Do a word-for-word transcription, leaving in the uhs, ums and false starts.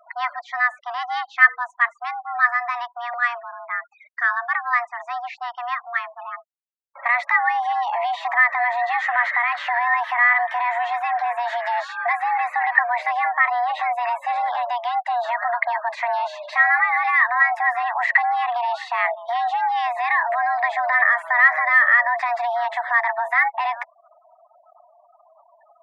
Мехотшунас келеде чаплы спортсмен булмаганда элек мен май бурунда. Калы бир волонтерзе ишнекеме май бурям. Раштавы июнь вещи двадцать мажинже Шубашкара чивыла хирарым кережу жезем келзе жидеш. Бізден республика бошлыгем парнине чынзеле сижин ирдеген тенже кубок мехотшунеш. Шанамай галя волонтерзе ушканер кереші. Енжен езер бұнылды жылдан астарахада адыл жанчыргине чухладыр бұздан эрек